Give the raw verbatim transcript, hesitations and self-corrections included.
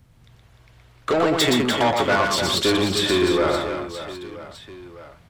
Going to talk about some students who uh,